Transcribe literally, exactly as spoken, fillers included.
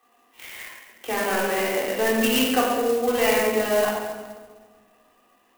क्या नाम है, रणबीर कपूर एंड